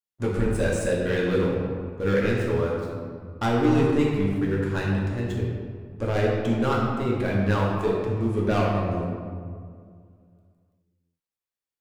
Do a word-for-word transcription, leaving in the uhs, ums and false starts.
The princess said very little, but her answer was, "I really thank you for your kind attention, but I do not think I am now fit to move about in